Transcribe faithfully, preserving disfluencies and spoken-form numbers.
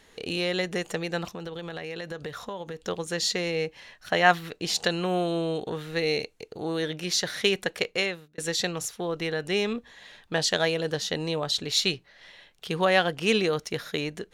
ילד, תמיד אנחנו מדברים על הילד הבכור, בתור זה שחייו השתנו, והוא הרגיש הכי את הכאב בזה שנוספו עוד ילדים, מאשר הילד השני או השלישי. כי הוא היה רגיל להיות יחיד,